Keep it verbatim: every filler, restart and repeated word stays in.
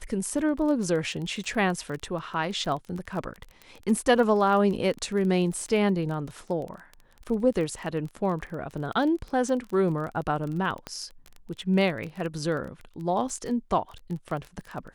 With considerable exertion, she transferred to a high shelf in the cupboard, instead of allowing it to remain standing on the floor, for Withers had informed her of an unpleasant rumor about a mouse, which Mary had observed lost in thought in front of the cupboard.